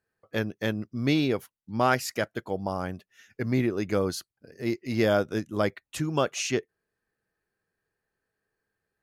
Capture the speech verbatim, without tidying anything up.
And and me, of my skeptical mind, immediately goes, yeah, like too much shit